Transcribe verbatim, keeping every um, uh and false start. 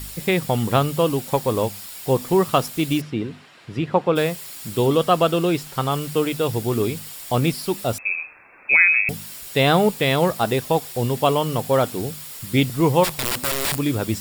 সেই সম্ভ্ৰান্ত লোকসকলক কঠোৰ শাস্তি দিছিল যিসকলে দৌলতাবাদলৈ স্থানান্তৰিত হ'বলৈ অনিচ্ছুক আছিল। তেওঁ তেওঁৰ আদেশক অনুপালন নকৰাটো বিদ্ৰোহৰ বুলি ভাবিছিল।